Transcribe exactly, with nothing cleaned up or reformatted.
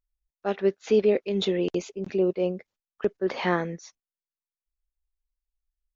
but with severe injuries including crippled hands.